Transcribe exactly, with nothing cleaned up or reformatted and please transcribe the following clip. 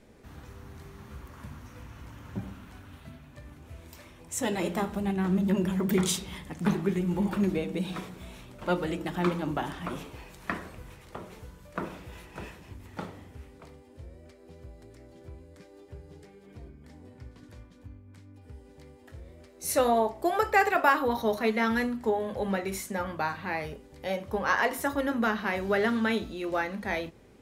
So, naitapon na namin yung garbage at gugulo yung buhok ni Bebe. Pabalik na kami ng bahay. So, kung magtatrabaho ako, kailangan kong umalis ng bahay. And kung aalis ako ng bahay, walang may iwan kay